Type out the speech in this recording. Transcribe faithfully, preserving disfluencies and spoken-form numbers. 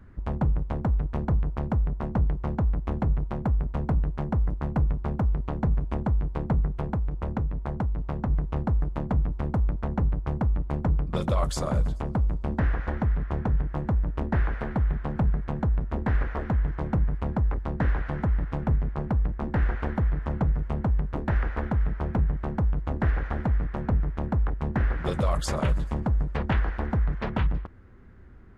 The dark side. The dark side.